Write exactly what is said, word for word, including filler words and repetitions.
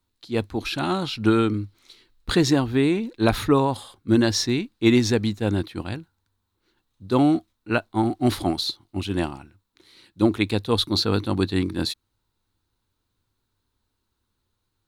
qui a pour charge de préserver la flore menacée et les habitats naturels dans la, en, en France en général. Donc les quatorze conservateurs botaniques nationaux